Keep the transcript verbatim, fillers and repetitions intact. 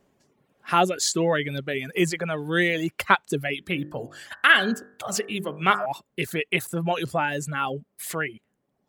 How's that story going to be? And is it going to really captivate people? And does it even matter if it if the multiplayer is now free?